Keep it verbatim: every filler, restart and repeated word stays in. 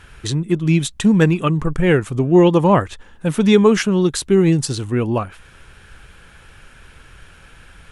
it leaves too many unprepared for the world of art and for the emotional experiences of real life.